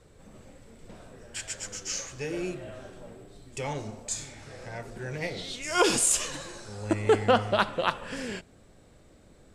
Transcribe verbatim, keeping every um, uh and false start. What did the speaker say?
They don't have grenades. Yes! Lame.